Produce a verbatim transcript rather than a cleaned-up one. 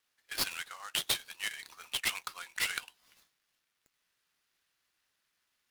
is in regard to the New England Trunkline Trail.